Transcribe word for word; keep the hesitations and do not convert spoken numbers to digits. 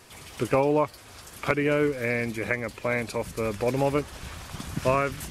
pergola patio and you hang a plant off the bottom of it. I've